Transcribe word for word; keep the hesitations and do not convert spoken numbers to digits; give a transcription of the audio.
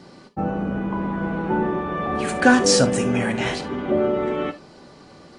You've got something, Marinette.